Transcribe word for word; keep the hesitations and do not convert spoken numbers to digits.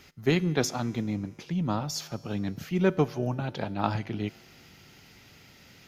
Wegen des angenehmen Klimas verbringen viele Bewohner der nahegelegenen